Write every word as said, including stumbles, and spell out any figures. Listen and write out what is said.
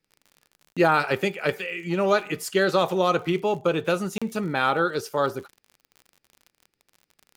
Yeah, I think I think you know what? It scares off a lot of people, but it doesn't seem to matter as far as the